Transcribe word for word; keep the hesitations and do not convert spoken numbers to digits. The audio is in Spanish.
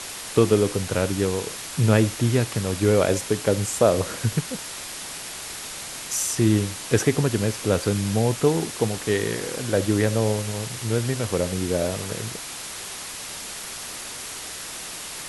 Todo lo contrario, no hay día que no llueva, estoy cansado. Sí, es que como yo me desplazo en moto, como que la lluvia no, no, no es mi mejor amiga.